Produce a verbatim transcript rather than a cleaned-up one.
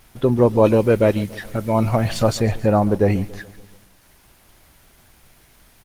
مردم را بالا ببرید و به آنها احساس احترام بدهید.